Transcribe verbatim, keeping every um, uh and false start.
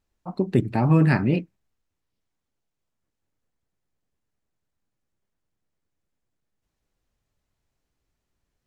Cũng tỉnh táo hơn hẳn ấy.